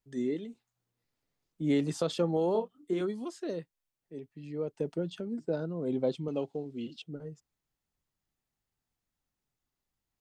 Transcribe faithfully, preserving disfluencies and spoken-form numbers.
dele e ele só chamou eu e você. Ele pediu até pra eu te avisar, não? Ele vai te mandar o convite, mas...